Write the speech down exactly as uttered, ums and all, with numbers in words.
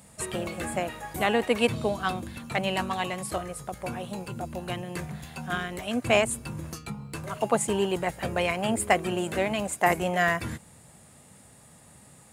skin insect. Lalo tigit kung ang kanilang mga lansones pa po ay hindi pa po ganun uh, na-infest. Ako po si Lilibeth Agbayani, study leader ng study na